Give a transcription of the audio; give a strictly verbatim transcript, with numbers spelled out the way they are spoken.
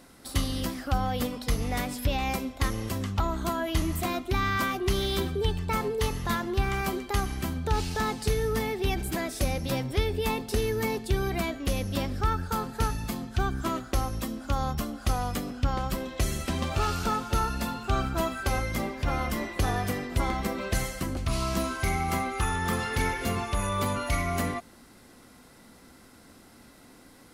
Choinki na święta, o choince dla nich nikt tam nie pamiętał. Popatrzyły więc na siebie, wywiedziły dziurę w niebie. Ho, ho, ho, ho, ho, ho, ho, ho, ho. Ho, ho, ho, ho, ho, ho, ho, ho, ho.